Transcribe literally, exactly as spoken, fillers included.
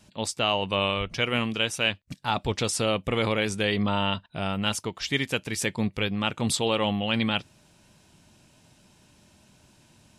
ostal v červenom drese a počas prvého race day má náskok štyridsaťtri sekúnd pred Markom Solerom, Lenny Martin